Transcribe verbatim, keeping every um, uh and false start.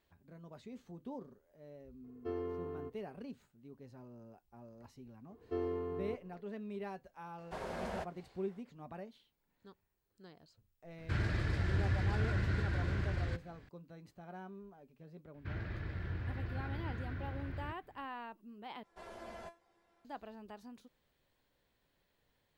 Renovació i Futur, eh, Formentera, R I F, diu que és el, el, la sigla, no? Bé, nosaltres hem mirat els partits polítics, no apareix. No, no hi és. Eh, el canal hem fet una pregunta a través del compte d'Instagram, què, què els hem preguntat? Efectivament, els hi han preguntat eh, bé, de presentar-se en...